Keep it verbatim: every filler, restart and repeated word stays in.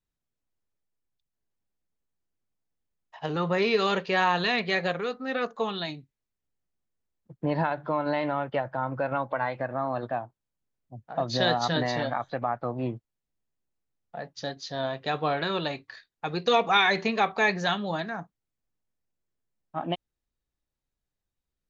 Hello भाई। और क्या हाल है? क्या कर रहे हो इतनी रात को ऑनलाइन? इतनी रात को ऑनलाइन और क्या काम कर रहा हूँ, पढ़ाई कर रहा हूँ हल्का। अब जो अच्छा अच्छा आपने अच्छा। आपसे बात होगी। अच्छा अच्छा, क्या पढ़ रहे हो लाइक? अभी तो आप आई थिंक आपका एग्जाम हुआ है ना? हाँ नहीं,